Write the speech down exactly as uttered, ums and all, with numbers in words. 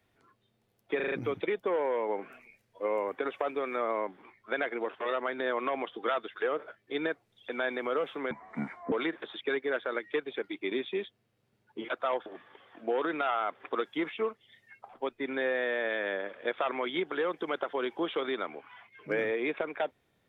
Και το τρίτο, τέλος πάντων, δεν είναι ακριβώς πρόγραμμα, είναι ο νόμος του κράτους πλέον, είναι να ενημερώσουμε πολίτες της Κέρκυρας αλλά και τις επιχειρήσεις για τα όφη που μπορεί να προκύψουν από την εφαρμογή πλέον του μεταφορικού ισοδύναμου. Mm. Ε, ήρθαν κάποιες